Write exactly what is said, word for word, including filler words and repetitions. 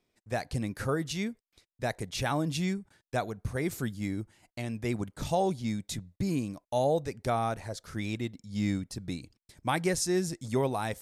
that can encourage you, that could challenge you, that would pray for you, and they would call you to being all that God has created you to be. My guess is your life